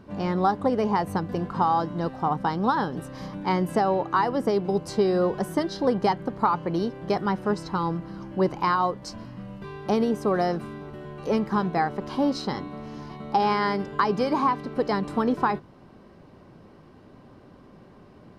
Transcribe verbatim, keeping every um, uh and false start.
And luckily they had something called no qualifying loans. And so I was able to essentially get the property, get my first home without any sort of income verification. And I did have to put down twenty-five